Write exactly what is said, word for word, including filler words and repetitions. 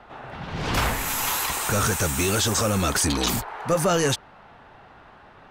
קח את הבירה שלך למקסימום. בוואריה